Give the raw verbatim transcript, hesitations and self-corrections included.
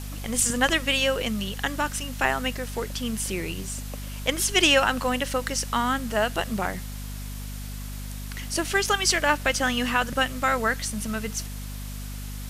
and this is another video in the Unboxing FileMaker fourteen series. In this video I'm going to focus on the button bar. So first let me start off by telling you how the button bar works and some of its